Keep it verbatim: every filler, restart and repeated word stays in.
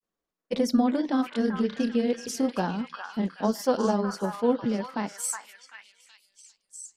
It is modeled after Guilty Gear Isuka and also allows for four-player fights.